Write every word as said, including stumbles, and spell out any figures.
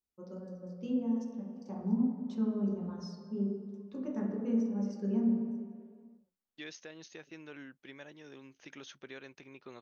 todos los días, practicar mucho y demás. ¿Y tú qué tal? ¿Tú qué estabas estudiando? Yo este año estoy haciendo el primer año de un ciclo superior en técnico en